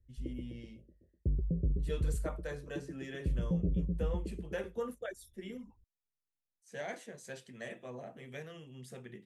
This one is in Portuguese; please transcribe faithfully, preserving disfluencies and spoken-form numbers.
de, de outras capitais brasileiras, não. Então, tipo, deve, quando faz frio, você acha? Você acha que neva lá? No inverno eu não, não saberia.